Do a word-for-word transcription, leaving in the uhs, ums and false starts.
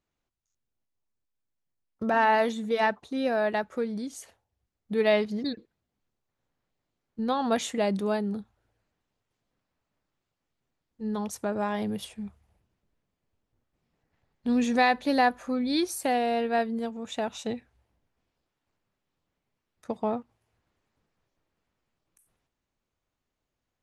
Bah, je vais appeler euh, la police de la ville. Non, moi je suis la douane. Non, c'est pas pareil, monsieur. Donc je vais appeler la police, elle va venir vous chercher. Pourquoi?